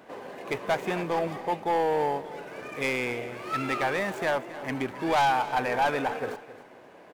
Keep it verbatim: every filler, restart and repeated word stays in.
que está siendo un poco eh, en decadencia en virtud a, a la edad de las personas.